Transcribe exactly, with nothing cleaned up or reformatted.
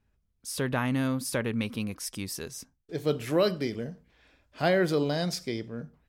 Cerdino started making excuses. If a drug dealer hires a landscaper